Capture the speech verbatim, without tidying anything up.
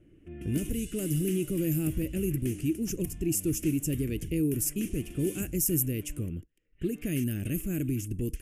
Napríklad hliníkové há pé Elitebooky už od tristoštyridsaťdeväť eur s í päť a es es déčkom. Klikaj na refurbished bodka